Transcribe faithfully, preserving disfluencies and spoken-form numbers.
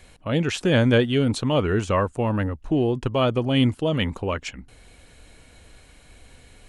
I understand that you and some others are forming a pool to buy the Lane Fleming collection.